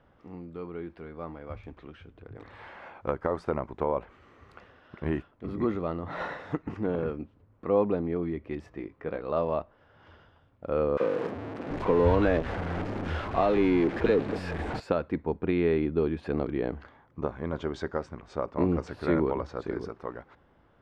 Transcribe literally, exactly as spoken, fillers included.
Dobro jutro i vama i vašim slušateljima. Kako ste naputovali? I... Zgužvano. Problem je uvijek isti, kraj lava, kolone, ali pred sat i po prije i dođu se na vrijeme. Da, inače bi se kasnilo sat, on kad se krene pola sata iza toga.